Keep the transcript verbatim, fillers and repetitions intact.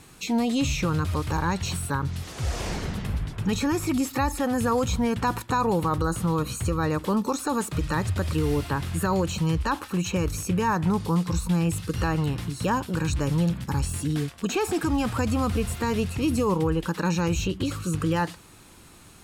еще на полтора часа. Началась регистрация на заочный этап второго областного фестиваля конкурса «Воспитать патриота». Заочный этап включает в себя одно конкурсное испытание «Я гражданин России». Участникам необходимо представить видеоролик, отражающий их взгляд